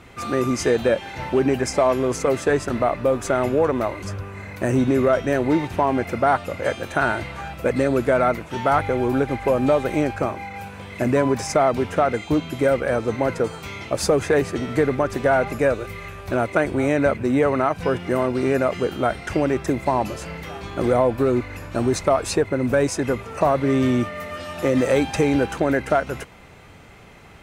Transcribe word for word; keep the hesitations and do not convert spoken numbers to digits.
Man, he said that we need to start a little association about bug sound watermelons. And he knew right then we were farming tobacco at the time. But then we got out of tobacco, we were looking for another income. And then we decided we'd try to group together as a bunch of association, get a bunch of guys together. And I think we ended up, the year when I first joined, we ended up with like twenty-two farmers. And we all grew, and we started shipping them basically to probably in the eighteen or twenty tractor